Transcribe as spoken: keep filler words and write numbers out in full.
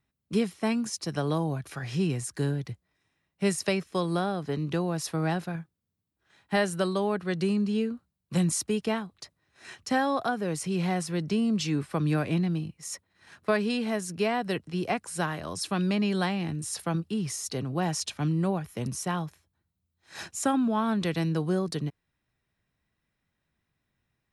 Give thanks to the Lord, for he is good. His faithful love endures forever. Has the Lord redeemed you? Then speak out. Tell others he has redeemed you from your enemies. For he has gathered the exiles from many lands, from east and west, from north and south. Some wandered in the wilderness.